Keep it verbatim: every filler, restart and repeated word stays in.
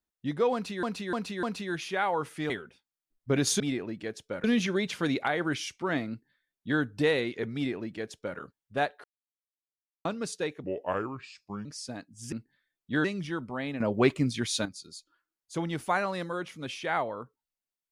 You go into your into your into your into your shower feared, but as soon as it immediately gets better. As soon as you reach for the Irish Spring, your day immediately gets better. That unmistakable Irish Spring scent zings your brain and awakens your senses. So when you finally emerge from the shower,